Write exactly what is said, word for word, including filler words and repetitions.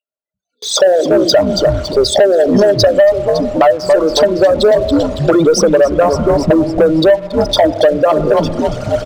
소모자, 그 소모자가 말소를 청구하죠. 우리 이것을 말한다. 물권적 청권이다.